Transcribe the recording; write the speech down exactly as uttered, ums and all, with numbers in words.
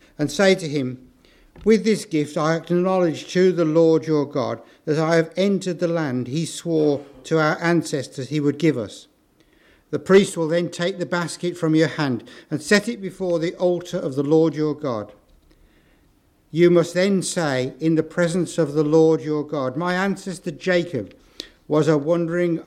and say to him, with this gift I acknowledge to the Lord your God that I have entered the land he swore to our ancestors he would give us. The priest will then take the basket from your hand and set it before the altar of the Lord your God. You must then say in the presence of the Lord your God, my ancestor Jacob was a wandering